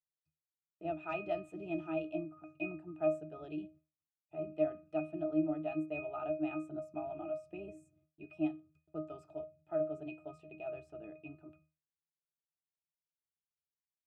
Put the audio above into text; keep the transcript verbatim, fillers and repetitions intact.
They have high density and high incompressibility. Okay, they're definitely more dense. They have a lot of mass in a small amount of space. You can't put those particles any closer together, so they're incompressible.